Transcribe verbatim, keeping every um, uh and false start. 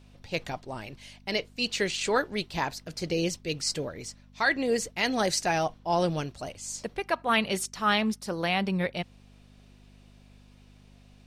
pickup line, and it features short recaps of today's big stories, hard news, and lifestyle all in one place. The pickup line is timed to land in your inbox